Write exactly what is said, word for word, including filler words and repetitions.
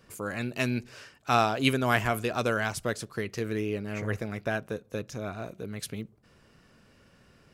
And and uh, even though I have the other aspects of creativity and, and sure. everything like that that that uh, that makes me